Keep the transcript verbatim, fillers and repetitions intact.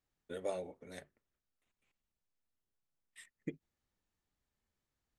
レバー国ね。